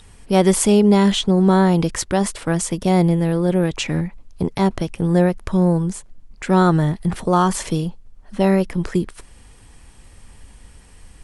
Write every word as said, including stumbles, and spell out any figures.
We had the same national mind expressed for us again in their literature, in epic and lyric poems, drama and philosophy, a very complete